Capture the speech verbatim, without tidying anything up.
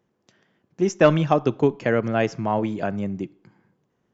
please tell me how to cook Caramelized Maui Onion Dip